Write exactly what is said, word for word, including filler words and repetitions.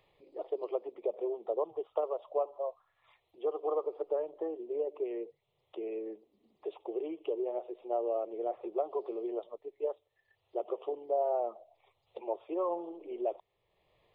Y hacemos la típica pregunta, ¿dónde estabas cuando? Yo recuerdo perfectamente el día que, que descubrí que habían asesinado a Miguel Ángel Blanco, que lo vi en las noticias, la profunda emoción y la